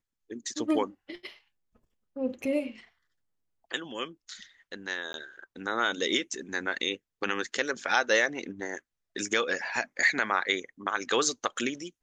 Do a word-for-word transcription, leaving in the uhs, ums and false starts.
انت توب واحد. اوكي. المهم ان ان انا لقيت ان انا ايه، كنا بنتكلم في قعده يعني ان الجو... ه- احنا مع ايه، مع الجواز التقليدي